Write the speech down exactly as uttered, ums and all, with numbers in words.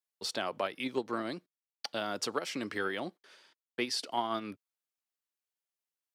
Stout by Eagle Brewing. Uh, it's a Russian Imperial based on